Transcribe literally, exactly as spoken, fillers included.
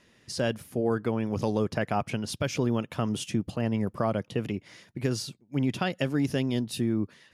said for going with a low-tech option, especially when it comes to planning your productivity. Because when you tie everything into